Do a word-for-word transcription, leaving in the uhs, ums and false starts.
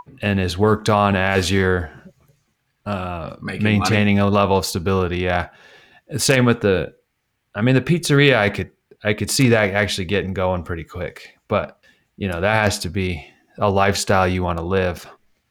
and is worked on as you're uh, maintaining money. A level of stability. Yeah. Same with the, I mean, the pizzeria, I could, I could see that actually getting going pretty quick, but you know, that has to be a lifestyle you want to live.